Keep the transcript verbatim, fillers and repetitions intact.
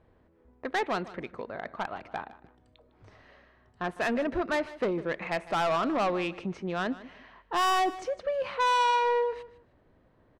The red one's pretty cool though, I quite like that. Uh, so I'm going to put my favourite hairstyle on while we continue on. Uh, did we have...